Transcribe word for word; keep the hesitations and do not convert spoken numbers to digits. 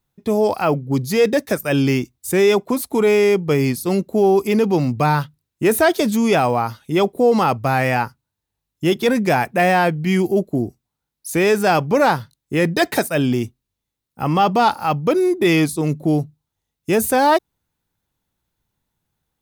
taho a guje daka tsalle, sai ya kuskure bai tsinko inibin ba, ya sake juyawa, ya koma baya, ya ƙirga ɗaya biyu uku, sai ya zabura ya daka tsalle, amma ba abin da ya tsinko, ya sake